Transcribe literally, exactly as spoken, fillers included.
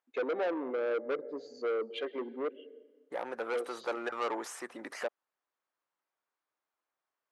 كمان عن فيرتس بشكل كبير. يا عم ده فيرتس ده الليفر والسيتي بيتخانقوا.